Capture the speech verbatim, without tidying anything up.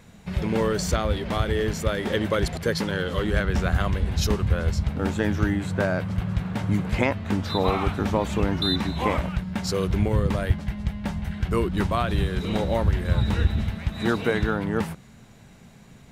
The more solid your body is, like everybody's protection there, all you have is a helmet and shoulder pads. There's injuries that you can't control, but there's also injuries you can. So the more like built your body is, the more armor you have. If you're bigger and you're